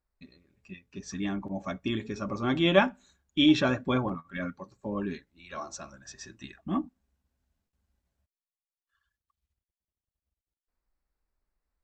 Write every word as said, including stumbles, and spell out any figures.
que, que serían como factibles que esa persona quiera, y ya después, bueno, crear el portafolio e ir avanzando en ese sentido, ¿no?